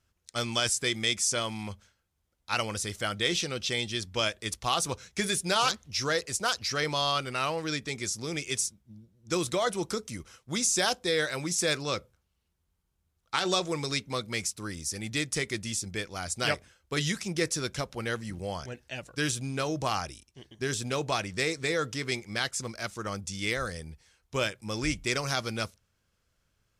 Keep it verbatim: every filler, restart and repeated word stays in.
unless they make some, I don't want to say foundational changes, but it's possible because it's not Dray, it's not Draymond, and I don't really think it's Looney. It's those guards will cook you. We sat there and we said, look, I love when Malik Monk makes threes, and he did take a decent bit last night. Yep. But you can get to the cup whenever you want. Whenever. There's nobody. Mm-mm. There's nobody. They they are giving maximum effort on De'Aaron, but Malik, they don't have enough